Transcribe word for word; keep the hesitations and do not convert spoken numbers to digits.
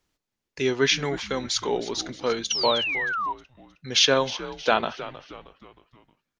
The original film score was composed by Michel Danna.